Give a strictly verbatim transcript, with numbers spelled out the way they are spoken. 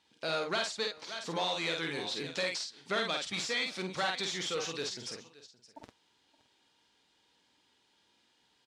uh, respite from all the other news. And thanks very much. Be safe and practice your social distancing.